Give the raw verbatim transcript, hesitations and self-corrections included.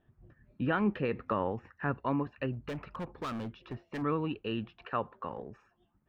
Young Cape gulls have almost identical plumage to similarly aged kelp gulls.